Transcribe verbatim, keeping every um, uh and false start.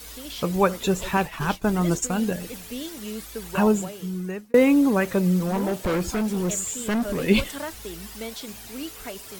of what just had happened on the Sunday. I was living like a normal person who was simply